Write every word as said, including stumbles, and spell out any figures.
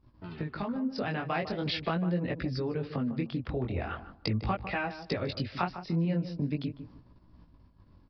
Willkommen zu einer weiteren spannenden Episode von Wikipedia, dem Podcast, der euch die faszinierendsten Wiki...